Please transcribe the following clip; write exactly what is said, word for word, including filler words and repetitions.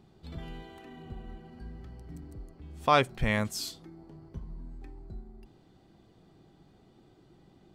Five pants.